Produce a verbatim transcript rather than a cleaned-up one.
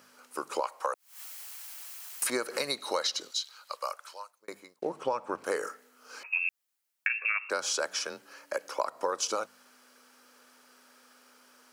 for clock parts. If you have any questions about clock making or clock repair, us section at clock parts dot com.